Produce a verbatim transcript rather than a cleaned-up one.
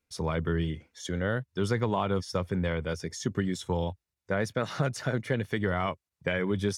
to the library sooner. There's like a lot of stuff in there that's like super useful that I spent a lot of time trying to figure out that it would just